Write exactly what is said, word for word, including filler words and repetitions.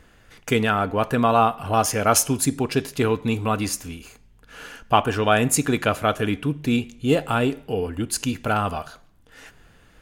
Keňa a Guatemala hlásia rastúci počet tehotných mladistvých. Pápežová encyklika Fratelli Tutti je aj o ľudských právach.